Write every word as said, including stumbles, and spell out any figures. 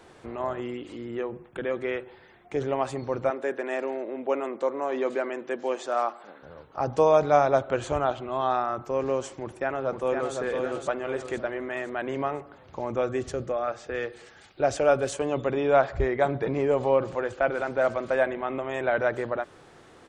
¿no? Y, y yo creo que, que es lo más importante, tener un, un buen entorno y obviamente pues a, a todas la, las personas, ¿no? A todos los murcianos, a todos los, eh, los españoles que también me, me animan, como tú has dicho, todas eh, las horas de sueño perdidas que, que han tenido por, por estar delante de la pantalla animándome, la verdad que para